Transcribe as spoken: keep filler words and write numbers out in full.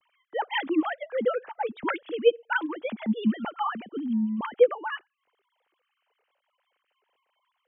ที่หมอจะกระโดดเข้าไปช่วยชีวิตป้าหัวใจทันทีมันมาก่อนนะคุณหมอที่บอกว่า